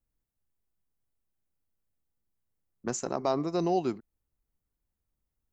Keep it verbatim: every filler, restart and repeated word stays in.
Mesela bende de ne oluyor?